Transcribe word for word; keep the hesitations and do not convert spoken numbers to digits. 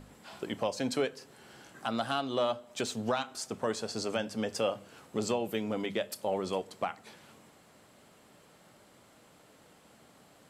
that you pass into it. And the handler just wraps the processor's event emitter, resolving when we get our result back.